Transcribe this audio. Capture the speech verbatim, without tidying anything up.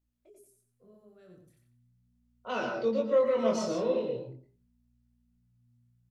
Ou é outro? Ah, toda programação.